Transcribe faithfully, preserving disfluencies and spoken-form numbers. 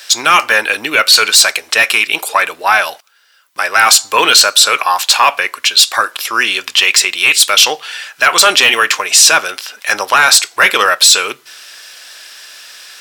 There's not been a new episode of Second Decade in quite a while. My last bonus episode, Off Topic, which is part three of the Jake's eighty-eight special, that was on January twenty-seventh, and the last regular episode,